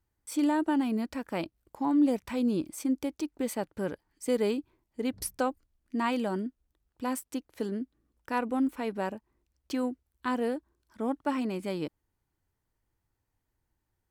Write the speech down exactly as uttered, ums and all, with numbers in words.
सिला बानायनो थाखाय खम लिरथाइनि सिन्थेटिक बेसादफोर जेरै ripstop, nylon, plastic film, carbon fibre, tube आरो रड बाहायनाय जायो।